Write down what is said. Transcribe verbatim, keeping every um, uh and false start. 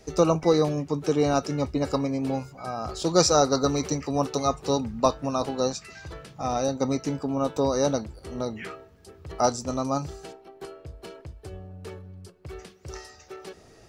ito lang po yung punteriya natin, yung pinaka-minimum. Uh, so guys, uh, gagamitin ko muna itong app to. Back muna ako guys. Uh, ayan, gamitin ko muna to. Ayan, nag, nag ads na naman.